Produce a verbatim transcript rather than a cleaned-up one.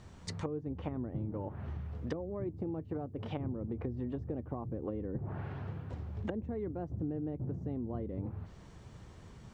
pose and camera angle. Don't worry too much about the camera because you're just going to crop it later. Then try your best to mimic the same lighting.